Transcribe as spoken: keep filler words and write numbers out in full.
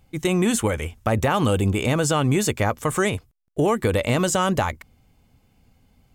everything newsworthy by downloading the Amazon Music app for free or go to amazon dot com.